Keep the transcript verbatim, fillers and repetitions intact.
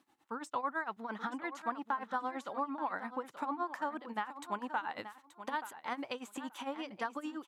First order of one hundred twenty-five dollars or more with promo code M A C twenty-five. That's M A C K W